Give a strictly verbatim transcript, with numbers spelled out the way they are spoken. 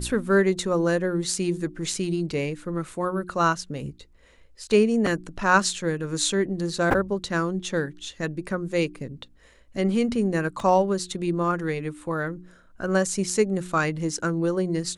reverted to a letter received the preceding day from a former classmate, stating that the pastorate of a certain desirable town church had become vacant, and hinting that a call was to be moderated for him unless he signified his unwillingness